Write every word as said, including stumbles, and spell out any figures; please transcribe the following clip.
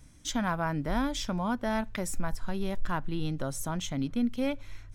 شنونده، شما در قسمت‌های قبلی این داستان شنیدین که